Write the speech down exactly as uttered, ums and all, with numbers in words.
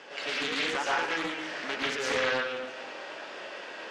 Sachen mit